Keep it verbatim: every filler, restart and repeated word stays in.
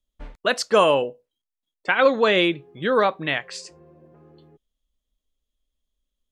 Let's go. Tyler Wade, you're up next.